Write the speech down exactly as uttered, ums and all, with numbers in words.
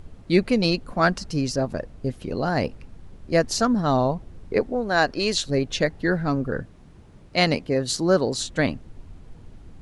You can eat quantities of it if you like, yet somehow it will not easily check your hunger, and it gives little strength.